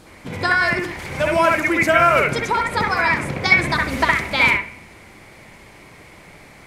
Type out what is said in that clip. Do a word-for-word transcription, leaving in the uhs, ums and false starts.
No. Then why did we turn? To try somewhere else. There was nothing back there.